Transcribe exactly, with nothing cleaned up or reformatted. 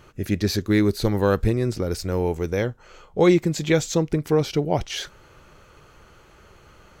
If you disagree with some of our opinions, let us know over there, or you can suggest something for us to watch.